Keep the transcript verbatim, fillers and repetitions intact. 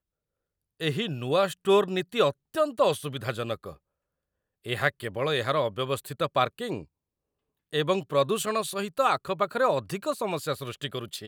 ଏହି ନୂଆ ଷ୍ଟୋର୍ ନୀତି ଅତ୍ୟନ୍ତ ଅସୁବିଧାଜନକ। ଏହା କେବଳ ଏହାର ଅବ୍ୟବସ୍ଥିତ ପାର୍କିଂ ଏବଂ ପ୍ରଦୂଷଣ ସହିତ ଆଖପାଖରେ ଅଧିକ ସମସ୍ୟା ସୃଷ୍ଟି କରୁଛି।